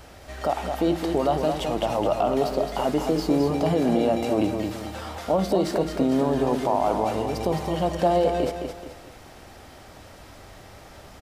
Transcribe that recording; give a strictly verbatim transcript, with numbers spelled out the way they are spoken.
काफ़ी थोड़ा सा छोटा होगा। और दोस्तों आधे से शुरू होता है मेरा थ्योरी। और दोस्तों इसका तीनों जो पावर बॉल है दोस्तों उसके साथ क्या है